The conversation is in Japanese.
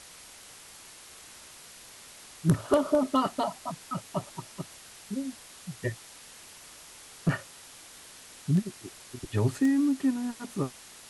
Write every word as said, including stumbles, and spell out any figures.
え、女性向けのやつ